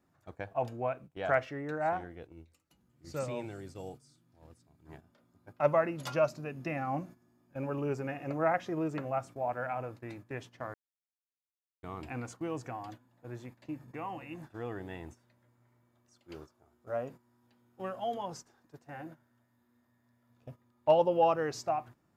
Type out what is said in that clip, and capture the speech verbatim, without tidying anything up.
okay. of what yeah. pressure you're at. So you're getting, you're so, seeing the results while it's on. Yeah. Okay. I've already adjusted it down, and we're losing it, and we're actually losing less water out of the discharge. Gone. And the squeal's gone. But as you keep going, thrill remains. The squeal is gone. Right. We're almost to ten. Okay. All the water is stopped